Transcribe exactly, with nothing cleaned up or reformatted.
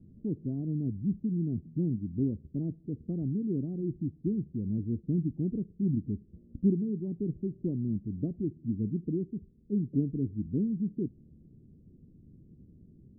focaram na disseminação de boas práticas para melhorar a eficiência na gestão de compras públicas, por meio do aperfeiçoamento da pesquisa de preços em compras de bens e serviços.